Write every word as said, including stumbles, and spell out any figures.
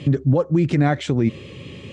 what we can actually